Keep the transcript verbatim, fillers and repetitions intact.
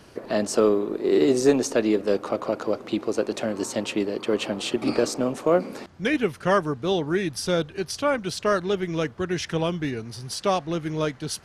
And so it is in the study of the Kwakwaka'wakw peoples at the turn of the century that Georgetown should be best known for. Native carver Bill Reed said it's time to start living like British Columbians and stop living like displaced